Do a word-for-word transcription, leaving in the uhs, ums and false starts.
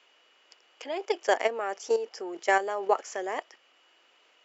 Can I take the M R T to Jalan Wak Selat?